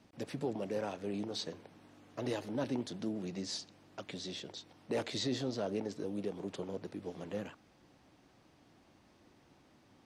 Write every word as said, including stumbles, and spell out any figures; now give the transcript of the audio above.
The people of Madeira are very innocent, and they have nothing to do with these accusations. The accusations are against the William Ruto, not the people of Madeira.